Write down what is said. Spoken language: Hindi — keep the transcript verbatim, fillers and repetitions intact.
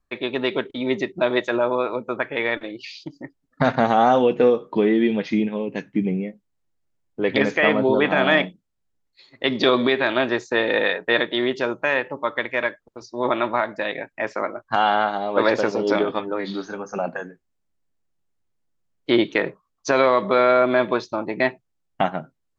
क्योंकि देखो टीवी जितना भी चला वो वो तो थकेगा नहीं। हाँ वो तो कोई भी मशीन हो थकती नहीं है। लेकिन इसका इसका एक वो मतलब भी था ना, हाँ। एक, एक जोक भी था ना, जिससे तेरा टीवी चलता है तो पकड़ के रख उस वो वरना भाग जाएगा, ऐसा वाला। हाँ हाँ हाँ, तो बचपन वैसे में ये सोचा मैं। जोक हम लोग एक दूसरे को सुनाते थे। ठीक है, चलो अब अ, मैं पूछता हूँ, ठीक है। हाँ हाँ।